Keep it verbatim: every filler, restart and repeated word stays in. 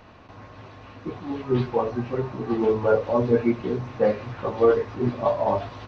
It may be impossible to remember all the details that he covered in a hour.